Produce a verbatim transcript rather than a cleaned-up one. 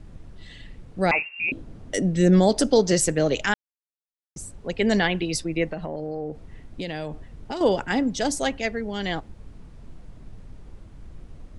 Right. The multiple disability. I, like in the nineties, we did the whole, you know, oh, I'm just like everyone else.